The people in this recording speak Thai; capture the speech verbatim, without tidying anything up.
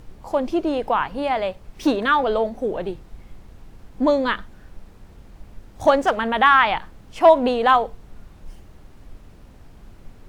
คนที่ดีกว่าเฮียเลยผีเน่ากับโลงผัวดิมึงอะพ้นจากมันมาได้อะโชคดีเล่า